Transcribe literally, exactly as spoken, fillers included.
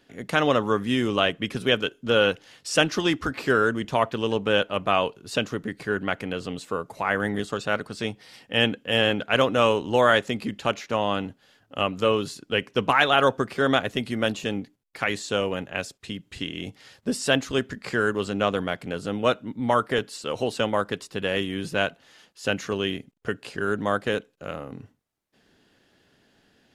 I kind of want to review, like, because we have the, the centrally procured, we talked a little bit about centrally procured mechanisms for acquiring resource adequacy. And and I don't know, Laura, I think you touched on um, those, like the bilateral procurement. I think you mentioned C I S O and S P P. The centrally procured was another mechanism. What markets, uh, wholesale markets today use that centrally procured market? Um,